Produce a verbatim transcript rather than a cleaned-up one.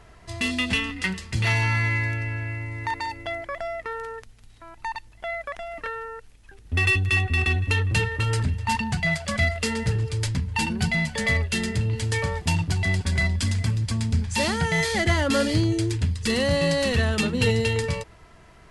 Será, mami, será, mami.